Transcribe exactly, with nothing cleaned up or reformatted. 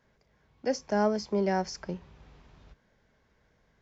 досталось милявской